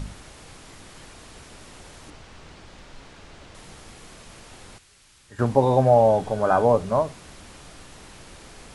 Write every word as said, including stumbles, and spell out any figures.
Es un poco como, como la voz, ¿no?